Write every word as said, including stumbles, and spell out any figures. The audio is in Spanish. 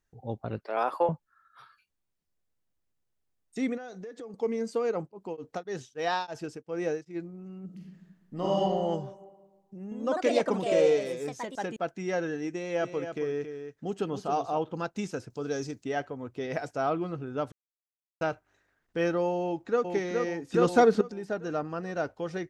o para el trabajo. Sí, mira, de hecho, un comienzo era un poco, tal vez, reacio, se podía decir. mm, No, no No quería quería como como que que ser ser ser partidario partidario de la idea idea porque porque mucho nos muchos a- nos... automatiza, se podría decir que ya como que hasta a algunos les da. Pero creo que si lo sabes utilizar de la manera correcta,